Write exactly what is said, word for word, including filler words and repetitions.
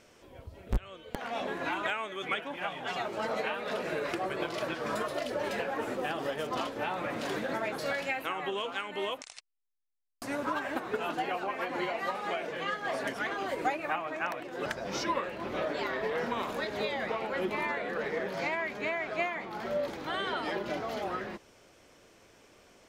Alan, Alan with Michael? Alan. Alan right here on top. Alan. All right, sorry guys. Alan below, Alan below. Um, we got one, we got one question. Right here, Alan, Alan. Sure. Yeah. Come on. Where's Gary? Where's Gary? Gary, Gary, Gary. Come on.